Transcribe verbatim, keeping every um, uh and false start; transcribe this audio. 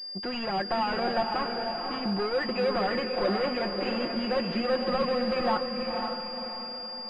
ಅಂತೂ ಈ ಆಟ ಆಡೋಲ್ಲಪ್ಪ. ಈ ಬೋರ್ಡ್ ಗೇಮ್ ಆಡಿದ ಕೊನೆ ವ್ಯಕ್ತಿ ಈಗ ಜೀವಂತವಾಗಿ ಉಳಿದಿಲ್ಲ.